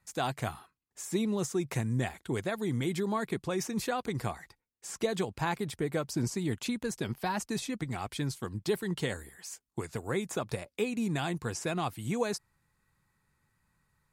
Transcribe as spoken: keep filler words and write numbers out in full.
dot com. Seamlessly connect with every major marketplace and shopping cart. Schedule package pickups and see your cheapest and fastest shipping options from different carriers with rates up to eighty-nine percent off U S